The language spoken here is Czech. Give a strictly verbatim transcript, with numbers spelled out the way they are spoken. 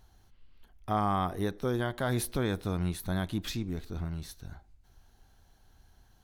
A je to nějaká historie toho místa, nějaký příběh toho místa.